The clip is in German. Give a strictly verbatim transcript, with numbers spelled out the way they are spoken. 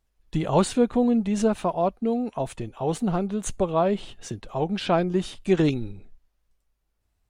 Die Auswirkungen dieser Verordnung auf den Außenhandelsbereich sind augenscheinlich gering.